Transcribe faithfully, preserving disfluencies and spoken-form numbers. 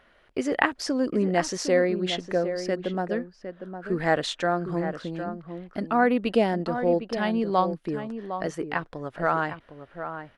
"Is it absolutely necessary we should go?" said the mother, who had a strong home cleaning, and already began to hold tiny Longfield as the apple of her eye.